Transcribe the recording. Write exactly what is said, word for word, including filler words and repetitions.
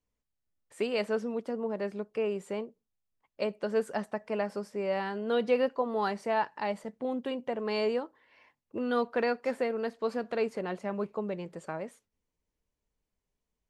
Sí, eso es muchas mujeres lo que dicen. Entonces, hasta que la sociedad no llegue como a ese, a ese punto intermedio, no creo que ser una esposa tradicional sea muy conveniente, ¿sabes?